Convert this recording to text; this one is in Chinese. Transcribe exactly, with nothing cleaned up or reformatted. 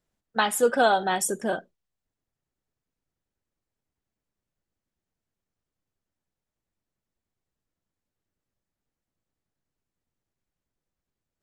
马斯克，马斯克。